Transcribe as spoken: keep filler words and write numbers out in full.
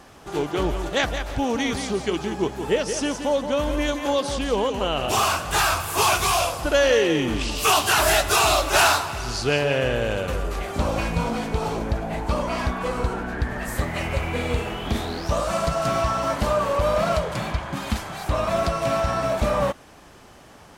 Fogão, é por isso que eu digo, esse fogão me emociona. Botafogo! Três! Volta Redonda! Zero!